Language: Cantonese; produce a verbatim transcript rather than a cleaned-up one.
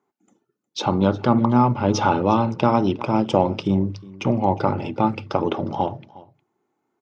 尋日咁啱喺柴灣嘉業街撞見中學隔離班嘅舊同學